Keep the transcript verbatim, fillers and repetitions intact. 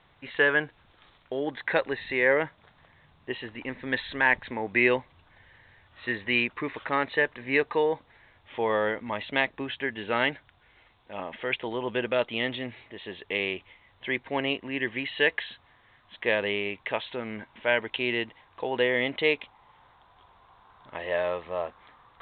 seven Olds Cutlass Sierra. This is the infamous Smacksmobile. This is the proof of concept vehicle for my Smack Booster design. Uh, first, a little bit about the engine. This is a three point eight liter V six. It's got a custom fabricated cold air intake. I have uh,